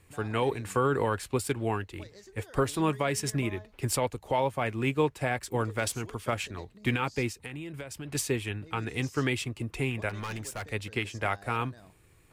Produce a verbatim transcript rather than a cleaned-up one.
For no inferred or explicit warranty. If personal advice is needed, consult a qualified legal, tax, or investment professional. Do not base any investment decision on the information contained on mining stock education dot com